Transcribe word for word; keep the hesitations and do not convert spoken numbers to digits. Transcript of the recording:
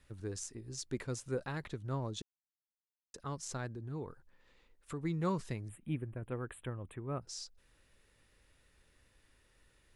of this is because the act of knowledge is outside the knower, for we know things even that are external to us.